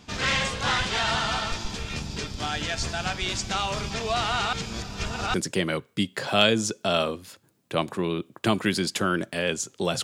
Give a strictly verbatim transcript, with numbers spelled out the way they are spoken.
Since it came out because of Tom Cruise, Tom Cruise's turn as Les